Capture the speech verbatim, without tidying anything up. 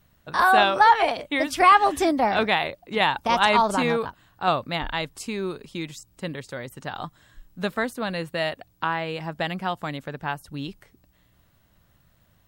Oh, so, love it. The travel Tinder. Okay, yeah. That's well, I all have about two, hookup. Oh, man, I have two huge Tinder stories to tell. The first one is that I have been in California for the past week.